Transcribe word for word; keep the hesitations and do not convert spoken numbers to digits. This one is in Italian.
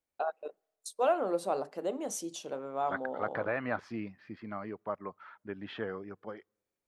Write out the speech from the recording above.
A scuola non lo so, all'accademia sì ce L'ac l'avevamo. l'accademia sì, sì, sì, no, io parlo del liceo, io poi